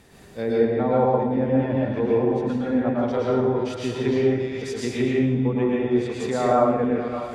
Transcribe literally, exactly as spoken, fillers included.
Jednalo poměrně dlouho, jsme měli na pořadu čtyři stěžejní body sociální